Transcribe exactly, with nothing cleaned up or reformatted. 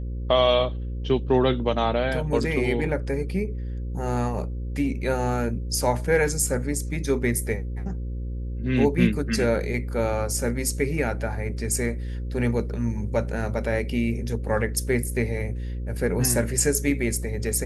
आ, जो प्रोडक्ट बना रहा है तो और मुझे जो। ये भी लगता है कि सॉफ्टवेयर एज ए सर्विस भी जो बेचते हैं ना, हम्म वो भी हम्म कुछ अ, हम्म एक सर्विस पे ही आता है। जैसे तूने बत, अम, बत, अ, बताया कि जो प्रोडक्ट्स बेचते हैं या फिर वो हम्म सर्विसेज भी बेचते हैं, जैसे